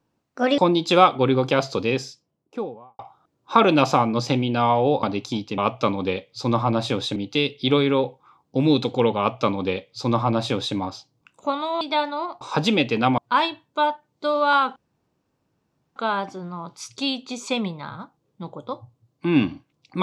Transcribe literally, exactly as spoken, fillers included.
ゴリこんにちは、ゴリゴキャストです。今日は春菜さんのセミナーをで聞いてあったので、その話をしてみて、いろいろ思うところがあったので、その話をします。この間の初めて生 iPad Workers の月いちセミナーのこと？うん。